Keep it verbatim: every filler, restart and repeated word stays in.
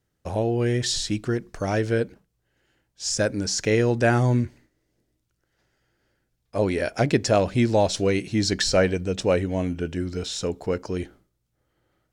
The hallway, secret, private, setting the scale down. Oh yeah, I could tell he lost weight. He's excited. That's why he wanted to do this so quickly.